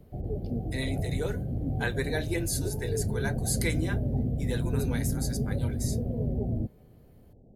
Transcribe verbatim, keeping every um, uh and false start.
En el interior alberga lienzos de la escuela cuzqueña y de algunos maestros españoles.